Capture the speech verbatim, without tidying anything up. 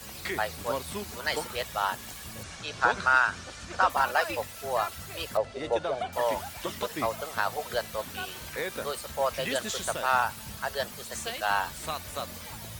หลายคนอยู่ในสิบเอ็ดบ้านที่ผ่านมาชาวบ้านหลายครอบครัวมีเขาคุมบ่เพียงพอเขาต้องหาหกเดือนต่อปีโดยเฉพาะในเดือนพฤษภาคมเดือนพฤศจิกา